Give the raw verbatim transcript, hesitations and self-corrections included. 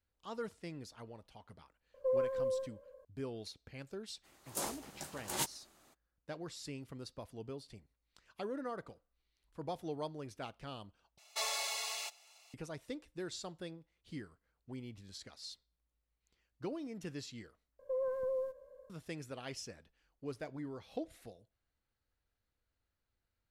Other things I want to talk about when it comes to Bills Panthers and some of the trends that we're seeing from this Buffalo Bills team. I wrote an article for Buffalo Rumblings dot com because I think there's something here we need to discuss. Going into this year, one of the things that I said was that we were hopeful